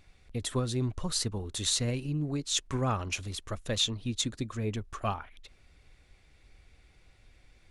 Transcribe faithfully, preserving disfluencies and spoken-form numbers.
It was impossible to say in which branch of his profession he took the greater pride.